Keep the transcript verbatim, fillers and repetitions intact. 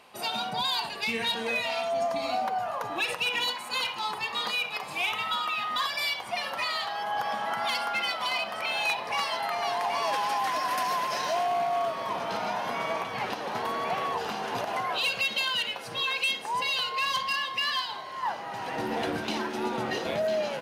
Some applause as they come through. Whiskey Dog Cycles in the lead with Pandemonium. Mona and two rounds. Husband and wife team. Go, go, go. You can do it. It's four against two. Go, go, go.